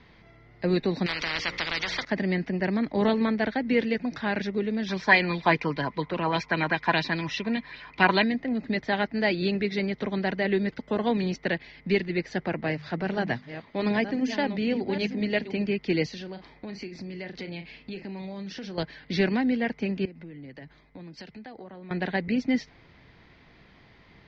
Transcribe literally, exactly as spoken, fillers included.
Әуе толқынында Азаттық радиосы қадірмен тыңдарман, оралмандарға берілетін қаржы көлемі жыл сайын ұлғайтылды. Бұл туралы Астанада қарашаның үші күні парламенттің үкімет сағатында еңбек және тұрғындарды әлеуметтік қорғау министрі Бердібек Сапарбаев хабарлады. Оның айтуынша, биыл он екі миллиард теңге, келесі жылы он сегіз миллиард және екі мың оныншы жылы жиырма миллиард теңге бөлінеді. Оның сыртында оралмандарға бизнес